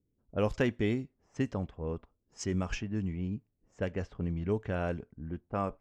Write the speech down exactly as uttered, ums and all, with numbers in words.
Alors Taipei, c'est entre autres ses marchés de nuit, sa gastronomie locale, le, ta